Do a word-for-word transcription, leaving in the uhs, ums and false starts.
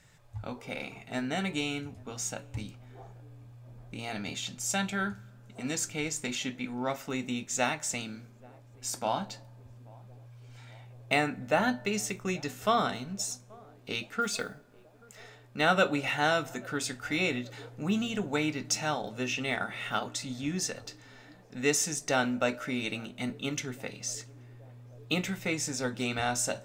Okay, and then again, we'll set the, the animation center. In this case, they should be roughly the exact same spot. And that basically defines a cursor. Now that we have the cursor created, we need a way to tell Visionaire how to use it. This is done by creating an interface. Interfaces are game assets